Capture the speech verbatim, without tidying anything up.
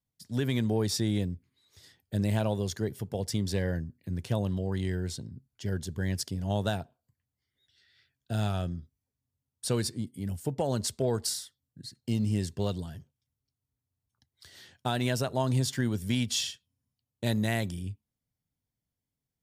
living in Boise, and and they had all those great football teams there, and, and the Kellen Moore years, and Jared Zabransky, and all that. Um, so it's, you know, football and sports is in his bloodline. Uh, and he has that long history with Veach and Nagy.